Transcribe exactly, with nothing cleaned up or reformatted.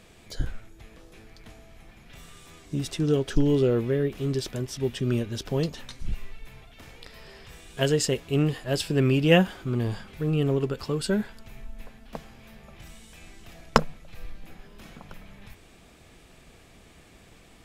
These two little tools are very indispensable to me at this point. As I say, in as for the media, I'm going to bring you in a little bit closer.